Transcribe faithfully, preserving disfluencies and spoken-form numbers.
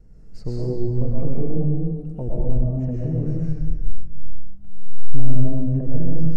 So first of all, open settings. Now settings.